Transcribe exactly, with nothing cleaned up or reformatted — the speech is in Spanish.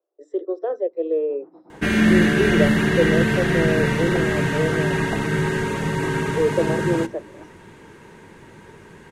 circunstancia que le impida tener como una buena eh, tomar bien esa